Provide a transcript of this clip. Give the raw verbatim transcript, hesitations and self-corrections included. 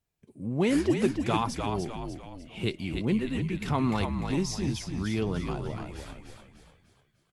When did when the did gospel, the gospel hit you? When did it become like, this is real in my life?